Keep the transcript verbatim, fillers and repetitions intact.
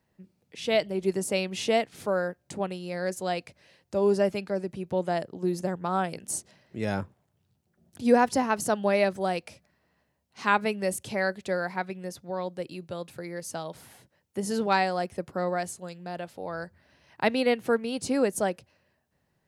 shit and they do the same shit for twenty years, like those I think are the people that lose their minds. Yeah. You have to have some way of like having this character, having this world that you build for yourself. This is why I like the pro wrestling metaphor. I mean, and for me too, it's like